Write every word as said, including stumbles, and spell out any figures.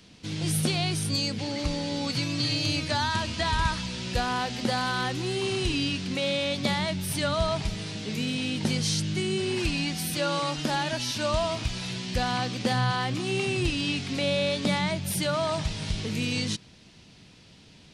Здесь не будем никогда, когда миг меняет все. Видишь ты, все хорошо, когда миг меняет все. Вижу